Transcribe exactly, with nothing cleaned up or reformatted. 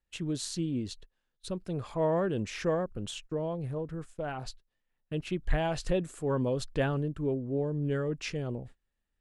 She was seized. Something hard and sharp and strong held her fast, and she passed head foremost down into a warm, narrow channel.